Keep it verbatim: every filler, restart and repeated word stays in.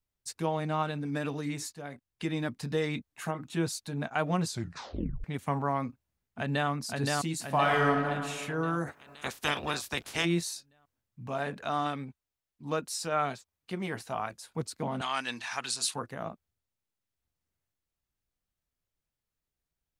what's going on in the Middle East, uh, getting up to date. Trump just, and I want to say, if I'm wrong, announced, announced a ceasefire. I'm not sure if that was the case, but um, let's uh, give me your thoughts. What's going on and how does this work out?